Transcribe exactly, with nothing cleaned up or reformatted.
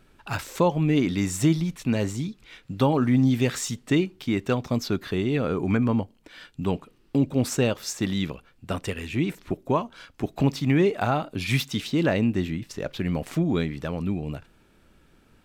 à former les élites nazies dans l'université qui était en train de se créer euh, au même moment. Donc, on conserve ces livres d'intérêt juif. Pourquoi ? Pour continuer à justifier la haine des Juifs. C'est absolument fou, hein. Évidemment, nous, on a